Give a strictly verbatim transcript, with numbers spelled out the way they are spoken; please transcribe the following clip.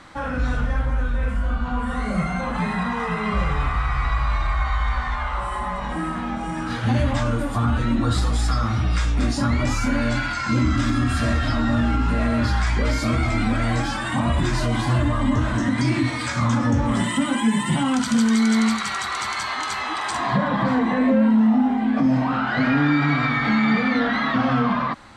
Whistle sound, bitch, I'm a sad. Nigga, you fat, how money dash. What's up, you rash? All these so slim, I'm running deep. I'm the one fucking talking. Perfect, nigga.